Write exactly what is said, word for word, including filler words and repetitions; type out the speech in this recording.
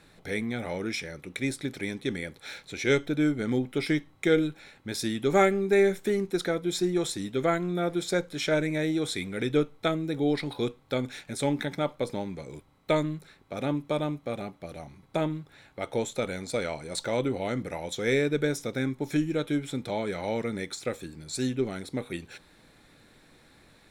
Pengar har du tjänt och kristligt rent gement, så köpte du en motorcykel med sidovagn. Det är fint, det ska du si, och sidovagna du sätter kärringa i och singlar i duttan. Det går som sjutton, en sån kan knappast någon vara uttan. Badam, badam, badam, badam, badam. Vad kostar den, sa jag. Ja, ska du ha en bra så är det bäst att den på fyra tusen tar. Jag har en extra fin, en sidovagnsmaskin.